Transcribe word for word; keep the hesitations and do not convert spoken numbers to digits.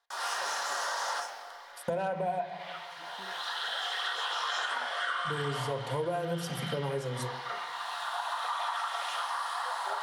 فانا بقى بالظبط، هو بقى نفس الفكره اللي انا عايز اوصلها.